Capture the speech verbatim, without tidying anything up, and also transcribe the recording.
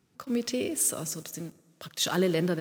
Komitees, also das sind praktisch alle Länder